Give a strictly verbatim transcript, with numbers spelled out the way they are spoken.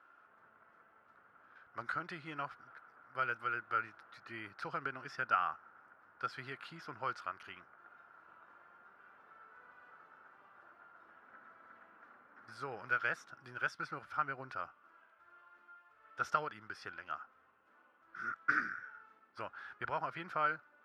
Man könnte hier noch, weil, weil, weil die, die Zuganbindung ist ja da, dass wir hier Kies und Holz rankriegen. So, und der Rest, den Rest müssen wir, fahren wir runter. Das dauert eben ein bisschen länger. So, wir brauchen auf jeden Fall